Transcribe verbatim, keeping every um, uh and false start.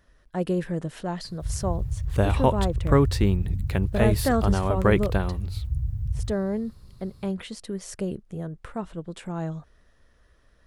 I gave her the flatten of salts. Their hot protein can pace on our breakdowns. Stern and anxious to escape the unprofitable trial.